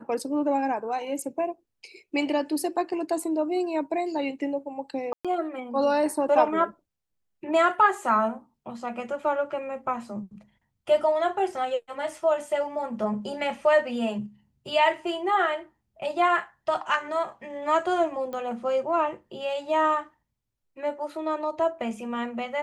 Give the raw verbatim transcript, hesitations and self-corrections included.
por eso que tú te vas a graduar y eso, pero mientras tú sepas que lo estás haciendo bien y aprenda, yo entiendo como que Obviamente. todo eso Pero está me ha, bien. me ha pasado, o sea, que esto fue lo que me pasó, que con una persona yo, yo me esforcé un montón y me fue bien. Y al final, ella, to- a no, no a todo el mundo le fue igual y ella me puso una nota pésima en vez de